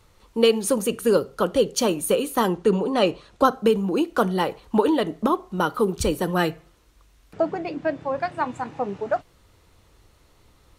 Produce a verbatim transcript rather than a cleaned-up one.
Nên dung dịch rửa có thể chảy dễ dàng từ mũi này qua bên mũi còn lại mỗi lần bóp mà không chảy ra ngoài. Tôi quyết định phân phối các dòng sản phẩm của Đức